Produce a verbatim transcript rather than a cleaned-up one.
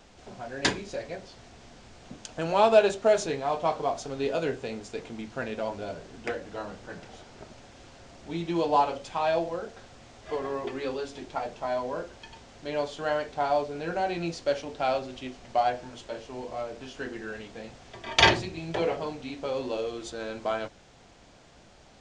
one hundred eighty seconds. And while that is pressing, I'll talk about some of the other things that can be printed on the direct-to-garment printers. We do a lot of tile work, photorealistic type tile work, made on ceramic tiles, and they're not any special tiles that you have to buy from a special uh, distributor or anything. Basically, you can go to Home Depot, Lowe's, and buy them.